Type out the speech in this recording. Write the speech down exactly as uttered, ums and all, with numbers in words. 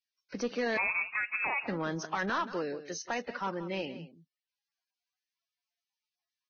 Particular ones are not blue, despite the common name.